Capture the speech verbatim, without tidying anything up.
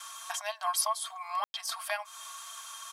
personnel dans le sens où moi j'ai souffert